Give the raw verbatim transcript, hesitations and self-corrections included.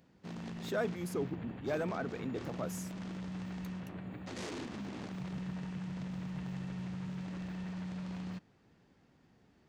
sha biyu sau hudu ya zama arba'in da takwas.